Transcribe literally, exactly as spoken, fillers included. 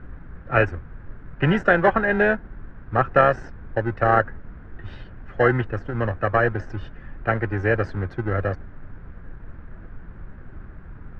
Also, genieß dein Wochenende, mach das, Hobbytag. Ich freue mich, dass du immer noch dabei bist. Ich danke dir sehr, dass du mir zugehört hast.